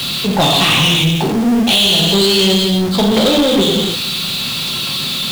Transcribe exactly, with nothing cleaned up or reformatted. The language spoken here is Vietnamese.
quả phải cũng e là tôi không đỡ được.